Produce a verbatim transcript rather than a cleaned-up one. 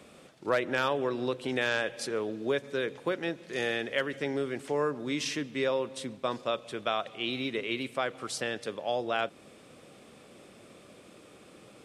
Right now, we're looking at, uh, with the equipment and everything moving forward, we should be able to bump up to about eighty to eighty-five percent of all lab